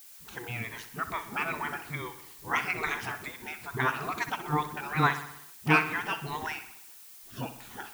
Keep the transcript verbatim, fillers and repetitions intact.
community, this group of men and women who recognize our deep need for God and look at the world and realize, God, you're the only hope.